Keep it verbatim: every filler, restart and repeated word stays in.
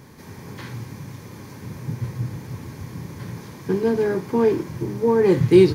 Another point awarded. These